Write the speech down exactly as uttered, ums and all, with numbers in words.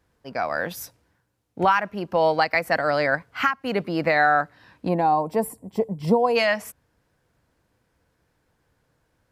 goers. A lot of people, like I said earlier, happy to be there, you know, just j- joyous.